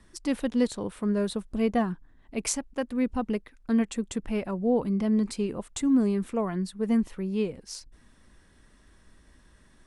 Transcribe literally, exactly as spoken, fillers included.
differed little from those of Breda, except that the Republic undertook to pay a war indemnity of two million florins within three years.